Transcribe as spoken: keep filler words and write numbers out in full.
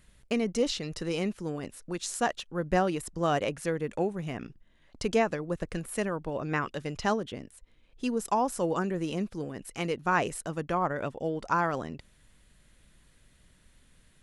In addition to the influence which such rebellious blood exerted over him, together with a considerable amount of intelligence, he was also under the influence and advice of a daughter of old Ireland,